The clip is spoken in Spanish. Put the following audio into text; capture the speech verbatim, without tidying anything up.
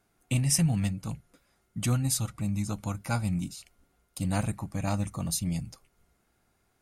En ese momento, John es sorprendido por Cavendish, quien ha recuperado el conocimiento.